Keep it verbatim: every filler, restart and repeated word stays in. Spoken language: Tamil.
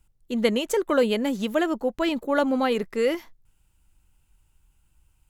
இந்த நீச்சல் குளம் என்ன இவ்வளவு குப்பையும் கூளமுமா இருக்கு?